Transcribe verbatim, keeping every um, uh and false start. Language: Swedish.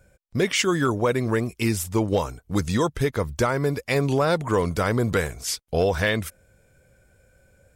Make sure your wedding ring is the one with your pick of diamond and lab-grown diamond bands, all hand